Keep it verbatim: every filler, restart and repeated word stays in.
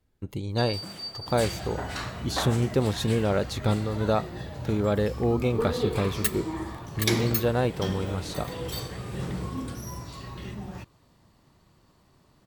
ていないと返すと、一緒にいても死ぬなら時間の無駄と言われ大喧嘩して退職。人間じゃないと思いました。